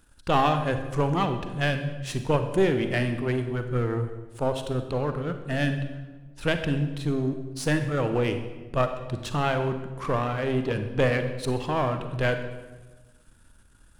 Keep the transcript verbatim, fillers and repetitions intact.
Da had thrown out, and she got very angry with her foster daughter and threatened to send her away. But the child cried and begged so hard that